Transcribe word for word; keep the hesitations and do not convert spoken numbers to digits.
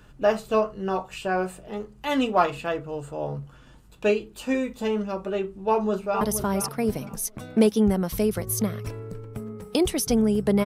Leicester knocked Sheriff in any way, shape or form. To beat two teams, I believe one was... Satisfies cravings, making them a favorite snack. Interestingly, banana